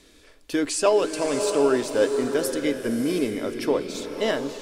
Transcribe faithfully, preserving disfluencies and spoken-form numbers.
to excel at telling stories that investigate the meaning of choice, and